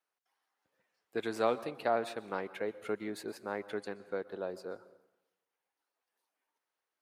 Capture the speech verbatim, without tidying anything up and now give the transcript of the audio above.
The resulting calcium nitrate produces nitrogen fertilizer.